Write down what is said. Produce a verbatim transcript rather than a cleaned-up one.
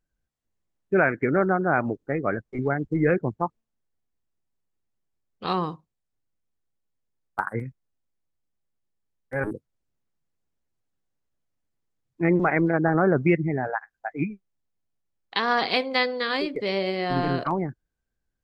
Tức là kiểu nó nó là một cái gọi là kỳ quan thế giới còn sót Ờ. lại. Nhưng mà em đang nói là viên hay là là, là ý? À, em đang nói về Viên ờ, máu nha.